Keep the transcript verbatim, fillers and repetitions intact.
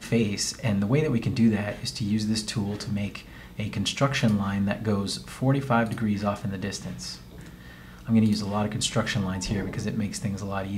face, and the way that we can do that is to use this tool to make a construction line that goes forty-five degrees off in the distance. I'm going to use a lot of construction lines here because it makes things a lot easier.